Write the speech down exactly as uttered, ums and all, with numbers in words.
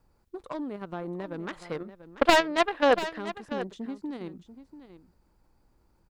Not only have I never met him, but I have never heard the Countess mention his name.